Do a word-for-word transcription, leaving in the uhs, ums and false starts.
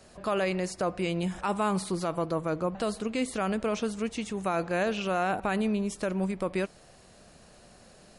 kolejny stopień awansu zawodowego. To z drugiej strony proszę zwrócić uwagę, że pani minister mówi po pierwsze,